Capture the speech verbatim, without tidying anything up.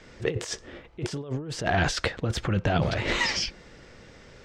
It's it's La Russa-esque, let's put it that way.